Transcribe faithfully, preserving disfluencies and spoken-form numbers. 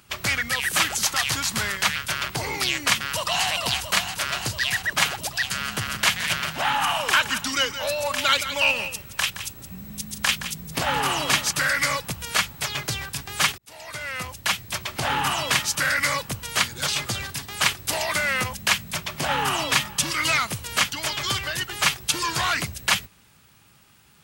Ain't enough freaks to stop this man. I could do that all night long. Stand up. Fall down. Stand up. Yeah, that's right. Fall down. To the left. Doing good, baby. To the right.